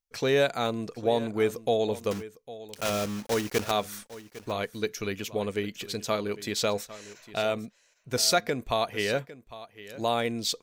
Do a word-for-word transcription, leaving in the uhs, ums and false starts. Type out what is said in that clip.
clear and one with all of them, um, or you can have like literally just one of each. It's entirely up to yourself. Um, the second part here, lines